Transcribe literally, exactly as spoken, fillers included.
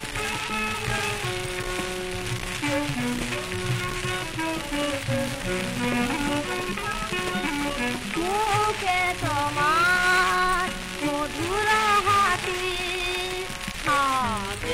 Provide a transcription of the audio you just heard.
মুখে তোমার মধুর হাসি